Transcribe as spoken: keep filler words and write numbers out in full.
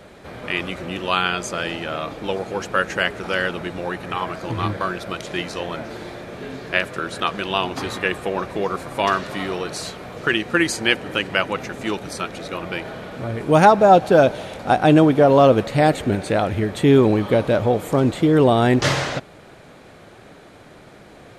And you can utilize a uh, lower horsepower tractor there. They'll be more economical, mm-hmm. not burn as much diesel. And after it's not been long since we gave four and a quarter for farm fuel, it's pretty pretty significant to think about what your fuel consumption is going to be. Right. Well, how about, uh, I, I know we've got a lot of attachments out here too, and we've got that whole Frontier line.